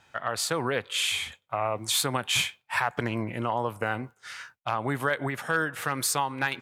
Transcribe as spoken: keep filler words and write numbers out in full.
are so rich. Um, there's so much happening in all of them. Uh, we've read, we've heard from Psalm nineteen